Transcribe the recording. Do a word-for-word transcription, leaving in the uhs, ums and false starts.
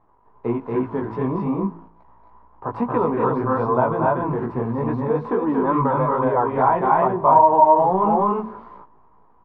eight through fifteen, particularly verses eleven through fifteen, it is good to remember that we are guided by Paul's own